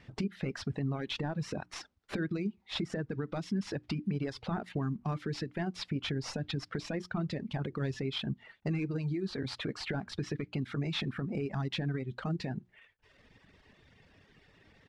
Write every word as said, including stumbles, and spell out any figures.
deepfakes within large datasets. Thirdly, she said the robustness of Deep Media's platform offers advanced features such as precise content categorization, enabling users to extract specific information from A I-generated content.